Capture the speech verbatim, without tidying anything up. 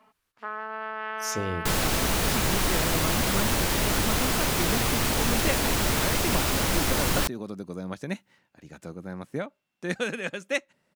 Sim.次で、あの、まままたさっきメッセージコメントや書いていただいて、まあ、いただいたということでございましてね。ありがとうございますよ。ということでまして、